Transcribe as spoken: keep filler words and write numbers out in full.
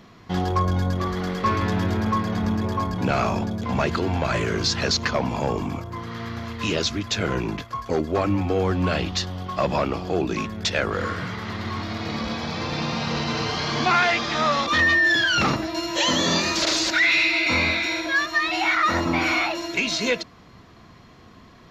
Now, Michael Myers has come home. He has returned for one more night of unholy terror. Michael! Somebody help me! He's here.